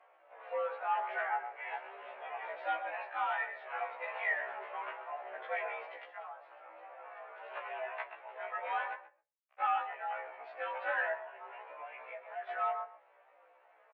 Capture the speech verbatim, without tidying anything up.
Closed off trap. Picks up in his kind, squeezed in here. Between these two shots. Number one, positive. Still turning. Get pressure on him.